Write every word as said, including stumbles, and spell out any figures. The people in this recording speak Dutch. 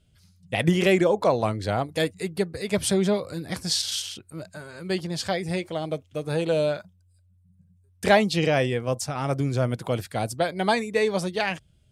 Ja, die reden ook al langzaam. Kijk, ik heb, ik heb sowieso een echt een, een beetje een scheidhekel aan dat, dat hele treintje rijden wat ze aan het doen zijn met de kwalificatie. Bij, naar mijn idee was dat jaar